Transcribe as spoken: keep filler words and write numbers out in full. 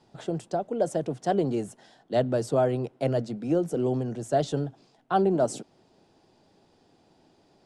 action to tackle a set of challenges led by soaring energy bills, looming recession, and industry.